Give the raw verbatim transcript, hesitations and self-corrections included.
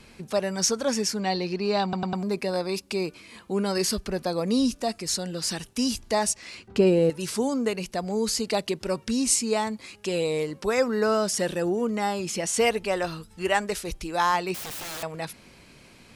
Para nosotros es una alegría de cada vez que uno de esos protagonistas, que son los artistas, que difunden esta música, que propician que el pueblo se reúna y se acerque a los grandes festivales, una